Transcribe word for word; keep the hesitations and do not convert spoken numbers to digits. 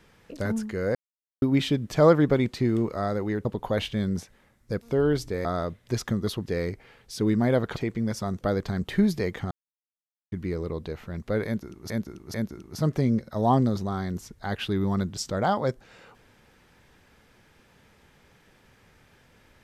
That's good. We should tell everybody too uh, that we have a couple questions that Thursday, uh, this this will day, so we might have a taping this on by the time Tuesday comes. Could be a little different, but and, and, and something along those lines. Actually, we wanted to start out with.